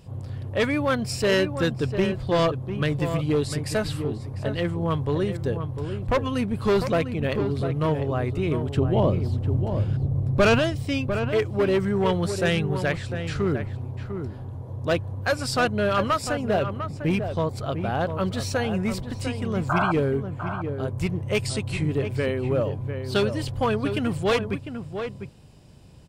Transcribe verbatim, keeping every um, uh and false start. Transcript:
Everyone said everyone that the B-plot made the video successful, successful, and everyone believed and everyone it. Believed Probably because, Probably like, you know, because, it was like, a novel, you know, idea, a novel which, it idea which it was. But I don't think, I don't it, think what everyone was what saying everyone was actually was true. Was actually true. Like, as a side note, I'm not saying that B-plots are bad, I'm just saying this particular video uh, didn't execute it very well. So at this point, we can avoid...